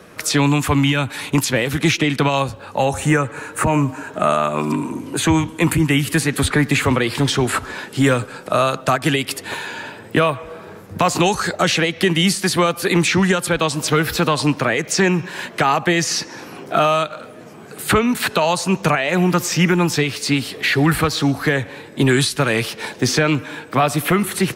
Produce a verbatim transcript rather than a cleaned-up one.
Und von mir in Zweifel gestellt, aber auch hier vom, ähm, so empfinde ich das etwas kritisch vom Rechnungshof hier äh, dargelegt. Ja, was noch erschreckend ist, das war im Schuljahr zweitausendzwölf zweitausenddreizehn gab es äh, fünftausenddreihundertsiebenundsechzig Schulversuche in Österreich. Das sind quasi fünfzig